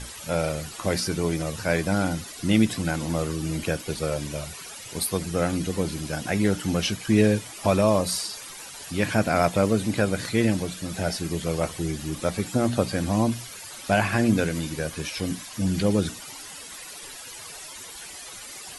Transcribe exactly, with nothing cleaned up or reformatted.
کایسدو و اینا رو خریدن نمیتونن اونا رو رو نیمکت بذارن و استاد دارن اونجا بازی میدن. اگه یادتون باشه توی پالاس یه خط عقب‌تر بازی میکرد و خیلی هم بازیکن تاثیرگذار و خوبی بود و فکر کنم تاتنهام برای همین داره میگیرتش، چون اونجا بازی